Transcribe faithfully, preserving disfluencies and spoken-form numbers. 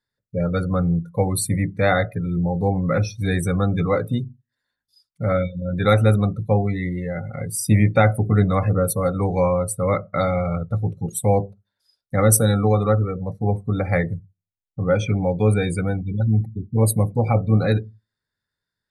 يعني لازم تقوي السي في بتاعك. الموضوع مبقاش زي زمان دلوقتي. آه، دلوقتي لازم تقوي السي في بتاعك في كل النواحي بقى، سواء لغة، سواء آه، تاخد كورسات. يعني مثلا اللغة دلوقتي بقت مطلوبة في كل حاجة. مبقاش الموضوع زي زمان. زمان كانت الفرص مفتوحة بدون أي